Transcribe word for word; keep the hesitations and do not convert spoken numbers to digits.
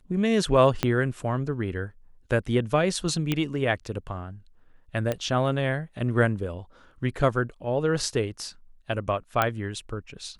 We may as well here inform the reader that the advice was immediately acted upon, and that Challoner and Grenville recovered all their estates at about five years' purchase.